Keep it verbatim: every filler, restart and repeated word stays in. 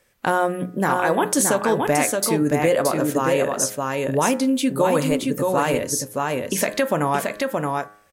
Um, now um, I want to circle want back to, to the bit about the flyers. About the flyers. Why didn't you go Why ahead with, you the go ahead with the flyers? Effective or not? Effective or not?